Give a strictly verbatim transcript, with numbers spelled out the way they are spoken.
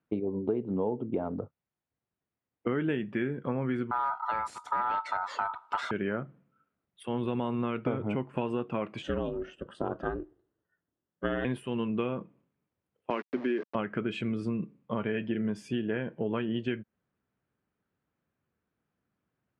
yolundaydı. Ne oldu bir anda? Öyleydi ama biz bu yansıtmaya çalışıyorduk dışarıya. Son zamanlarda Hı hı. çok fazla tartışma olmuştuk zaten. Ve en sonunda farklı bir arkadaşımızın araya girmesiyle olay iyice